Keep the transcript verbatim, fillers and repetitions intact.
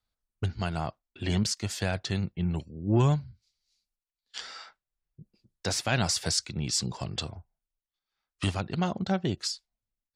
mit meiner Lebensgefährtin in Ruhe das Weihnachtsfest genießen konnte. Wir waren immer unterwegs.